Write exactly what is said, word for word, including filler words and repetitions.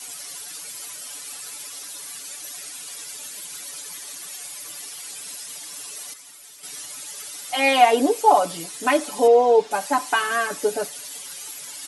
É, aí não pode. Mas roupa, sapato, essas...